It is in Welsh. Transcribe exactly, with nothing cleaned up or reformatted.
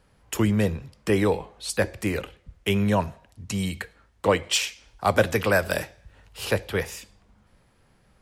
Twymyn, Deo, Stepdir, Eingion, Dig, Goetsch, Aberdegleddau, Lletwyth.